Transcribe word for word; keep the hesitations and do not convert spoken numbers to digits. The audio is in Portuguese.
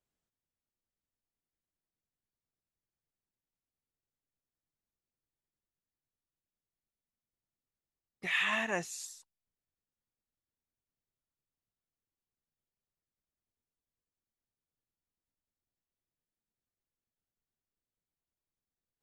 Cara, s-